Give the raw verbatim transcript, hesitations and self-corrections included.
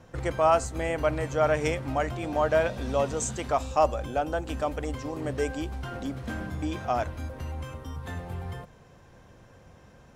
के पास में बनने जा रहे multi modal logistic hub London की कंपनी जून में देगी डी पी आर।